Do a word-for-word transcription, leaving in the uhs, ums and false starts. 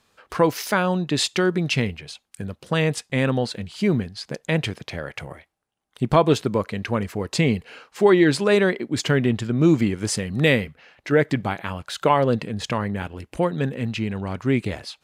profound, disturbing changes in the plants, animals, and humans that enter the territory. He published the book in twenty fourteen. Four years later, it was turned into the movie of the same name, directed by Alex Garland and starring Natalie Portman and Gina Rodriguez.